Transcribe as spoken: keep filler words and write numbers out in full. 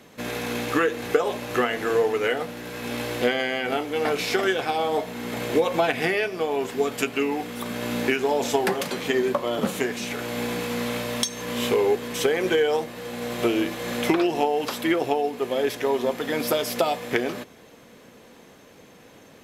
grit belt grinder over there, and I'm going to show you how what my hand knows what to do is also replicated by the fixture. So same deal, the tool hold, steel hold device goes up against that stop pin.